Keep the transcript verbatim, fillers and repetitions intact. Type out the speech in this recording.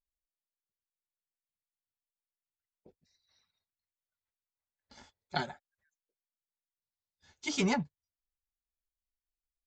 Claro. Qué genial.